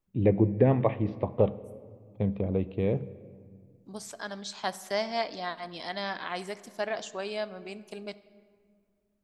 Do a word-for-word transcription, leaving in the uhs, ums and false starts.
لقدام راح يستقر. فهمتي علي كيف؟ بص انا مش حاساها، يعني انا عايزاك تفرق شويه ما بين كلمه